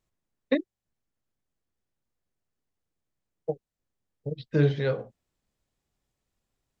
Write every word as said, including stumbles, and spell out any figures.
Je te jure.